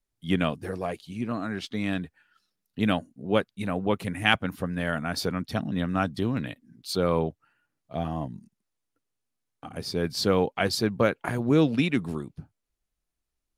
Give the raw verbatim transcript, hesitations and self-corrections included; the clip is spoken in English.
you know, they're like, you don't understand, you know, what, you know, what can happen from there. And I said, I'm telling you, I'm not doing it. So, um, I said, so I said, but I will lead a group.